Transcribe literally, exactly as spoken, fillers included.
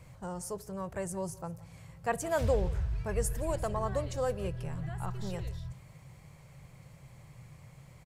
э, собственного производства. Картина «Долг» повествует о молодом человеке, Ахмед,